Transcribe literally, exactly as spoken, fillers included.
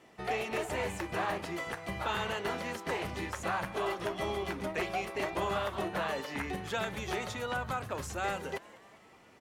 Tem necessidade para não desperdiçar. Todo mundo tem que ter boa vontade. Já vi gente lavar calçada